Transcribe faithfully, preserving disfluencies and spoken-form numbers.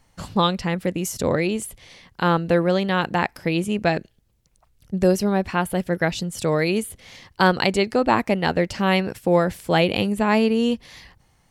long time for these stories. Um, they're really not that crazy, but those were my past life regression stories. Um, I did go back another time for flight anxiety.